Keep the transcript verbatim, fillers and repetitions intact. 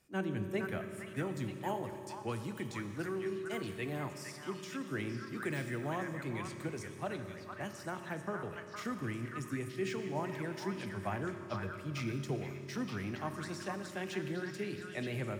Not even think of. They'll do all of it, while you could do literally anything else. With TruGreen, you can have your lawn looking as good as a putting green. That's not hyperbole. TruGreen is the official lawn care treatment provider of the P G A Tour. TruGreen offers a satisfaction guarantee, and they have a